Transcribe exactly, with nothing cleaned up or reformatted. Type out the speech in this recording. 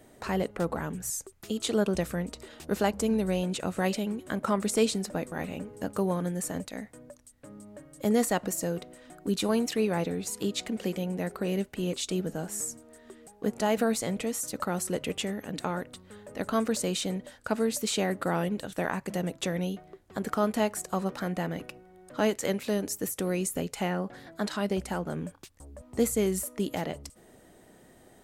pilot programmes, each a little different, reflecting the range of writing and conversations about writing that go on in the centre. In this episode, we join three writers, each completing their creative PhD with us. With diverse interests across literature and art, their conversation covers the shared ground of their academic journey and the context of a pandemic, how it's influenced the stories they tell and how they tell them. This is The Edit.